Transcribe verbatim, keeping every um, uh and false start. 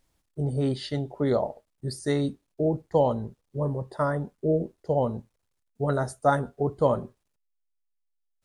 In Haitian Creole, you say automne one more time, automne, one last time, automne.